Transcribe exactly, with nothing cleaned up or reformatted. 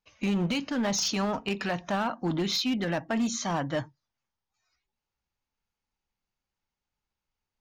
Une détonation éclata au-dessus de la palissade.